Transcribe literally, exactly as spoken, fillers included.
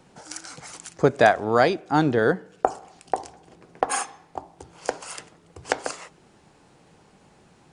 Put that right under